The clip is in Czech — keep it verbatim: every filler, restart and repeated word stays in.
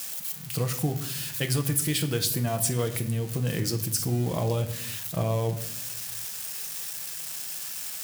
trošku exotickejšiu destináciu, aj keď nie úplne exotickú, ale uh,